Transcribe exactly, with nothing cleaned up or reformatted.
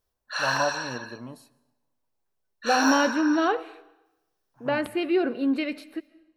Lahmacun yiyebilir miyiz? Lahmacun var. Ben seviyorum ince ve çıtır.